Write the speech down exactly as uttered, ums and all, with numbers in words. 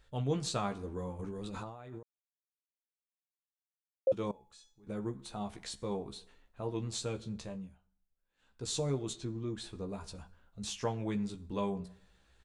On one side of the road rose a high row of oaks, with their roots half exposed, held uncertain tenure. The soil was too loose for the latter, and strong winds had blown